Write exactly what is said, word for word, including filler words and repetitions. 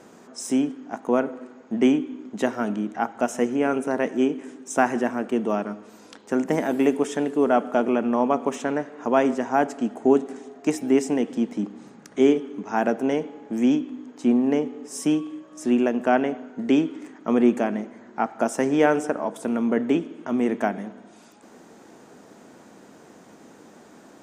सी Akbar, D Jahangir. आपका सही answer है ए शाहजहां के द्वारा। चलते हैं अगले क्वेश्चन की ओर। आपका अगला नौवां क्वेश्चन है, हवाई जहाज की खोज किस देश ने की थी? ए भारत ने, बी चीन ने, सी श्रीलंका ने, डी अमेरिका ने। आपका सही answer option number D America ने।